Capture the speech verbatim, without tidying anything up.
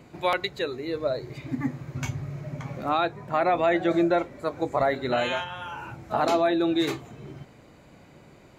Party चल रही है भाई। आज थारा भाई जोगिंदर सबको फ्राई खिलाएगा। थारा भाई लूंगी।